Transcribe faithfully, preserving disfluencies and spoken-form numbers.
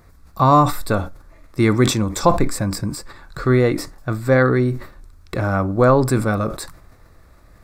after the original topic sentence creates a very uh, well-developed